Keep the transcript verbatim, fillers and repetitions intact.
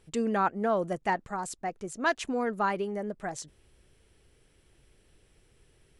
do not know that that prospect is much more inviting than the present.